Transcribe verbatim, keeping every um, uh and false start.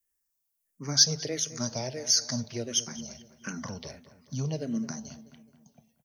Va ser tres vegades campió d'Espanya en ruta i una de muntanya.